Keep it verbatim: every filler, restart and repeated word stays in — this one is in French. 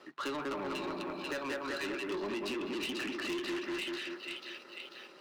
Présente un moyen qui permettrait de remédier aux difficultés.